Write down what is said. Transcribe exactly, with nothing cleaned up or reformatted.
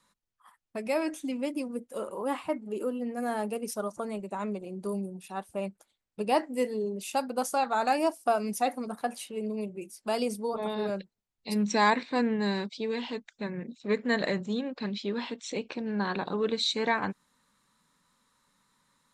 فجابت لي فيديو بت... واحد بيقول ان انا جالي سرطان يا جدعان من الاندومي ومش عارفه ايه. بجد الشاب ده صعب عليا، فمن ساعتها ما دخلتش الاندومي البيت بقالي اسبوع آه، تقريبا. انت عارفة ان في واحد كان في بيتنا القديم، كان في واحد ساكن على اول الشارع